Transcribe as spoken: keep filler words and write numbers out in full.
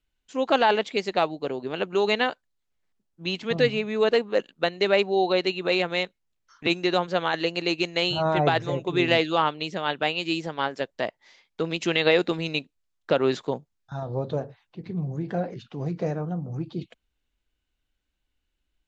दूसरों का लालच कैसे काबू करोगे? मतलब लोग है ना, बीच में तो ये हाँ भी हुआ था कि बंदे भाई वो हो गए थे कि भाई हमें रिंग दे दो हम संभाल लेंगे, लेकिन नहीं, फिर हाँ बाद में उनको भी एग्जैक्टली। रियलाइज हुआ हम नहीं संभाल पाएंगे, यही संभाल सकता है, तुम ही चुने गए हो, तुम ही नि- करो इसको। हाँ वो तो है, क्योंकि मूवी का स्टोरी कह रहा हूँ ना, मूवी की